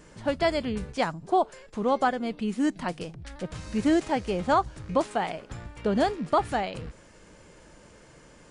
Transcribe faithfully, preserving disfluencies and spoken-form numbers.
철자리를 읽지 않고 불어 발음에 비슷하게 비슷하게 해서 buffet 또는 buffet.